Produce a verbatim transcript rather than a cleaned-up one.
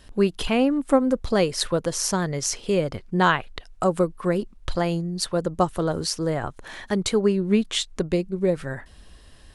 We came from the place where the sun is hid at night, over great plains where the buffaloes live, until we reached the big river.